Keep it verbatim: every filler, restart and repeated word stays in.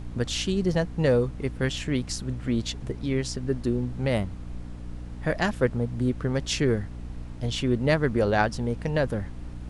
but she did not know if her shrieks would reach the ears of the doomed men. Her effort might be premature, and she would never be allowed to make another.